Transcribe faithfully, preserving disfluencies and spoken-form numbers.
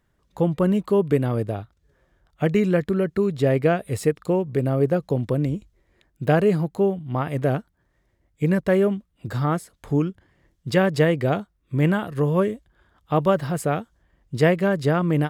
ᱠᱩᱢᱯᱟᱹᱱᱤ ᱠᱚ ᱵᱮᱱᱟᱣ ᱮᱫᱟ ᱾ ᱟᱹᱰᱤ ᱞᱟᱹᱴᱩ ᱞᱟᱹᱴᱩ ᱡᱟᱭᱜᱟ ᱮᱥᱮᱫ ᱠᱚ ᱵᱮᱱᱟᱣ ᱮᱫᱟ ᱠᱩᱢᱯᱟᱹᱱᱤ ᱾ ᱫᱟᱨᱮ ᱦᱚᱸᱠᱚ ᱢᱟᱜ ᱮᱫᱟ ᱾ ᱤᱱᱟᱹ ᱛᱟᱭᱚᱢ ᱜᱷᱟᱥ ᱯᱷᱩᱞ ᱡᱟ ᱡᱟᱭᱜᱟ ᱢᱮᱱᱟᱜ ᱨᱚᱦᱚᱭ ᱟᱵᱟᱫ ᱦᱟᱥᱟ ᱡᱟᱭᱜᱟ ᱡᱟ ᱢᱮᱱᱟᱜ